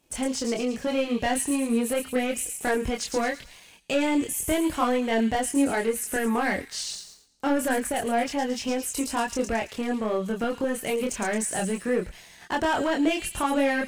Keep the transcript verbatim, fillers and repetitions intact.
attention, including Best New Music Waves from Pitchfork, and Spin calling them Best New Artists for March. Ozarks at Large had a chance to talk to Brett Campbell, the vocalist and guitarist of the group, about what makes Pallbearer